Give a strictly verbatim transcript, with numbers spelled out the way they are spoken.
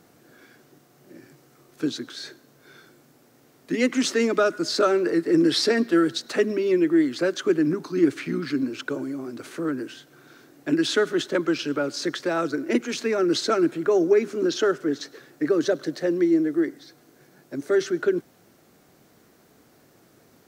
physics. The interesting about the sun, in the center, it's ten million degrees. That's where the nuclear fusion is going on, the furnace. And the surface temperature is about six thousand. Interesting on the sun, if you go away from the surface, it goes up to ten million degrees. And first we couldn't